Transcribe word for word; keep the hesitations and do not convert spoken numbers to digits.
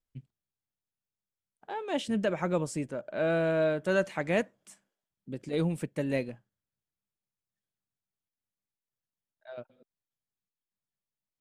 آه ماشي، نبدأ بحاجة بسيطة. آه تلات حاجات بتلاقيهم في التلاجة. آه.